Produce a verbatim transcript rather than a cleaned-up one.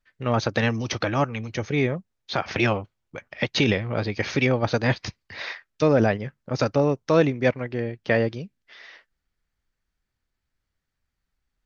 No vas a tener mucho calor ni mucho frío. O sea, frío es Chile, así que frío vas a tener todo el año. O sea, todo, todo el invierno que, que hay aquí.